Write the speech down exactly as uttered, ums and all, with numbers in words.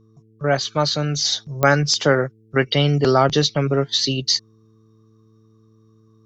Rasmussen's Venstre retained the largest number of seats.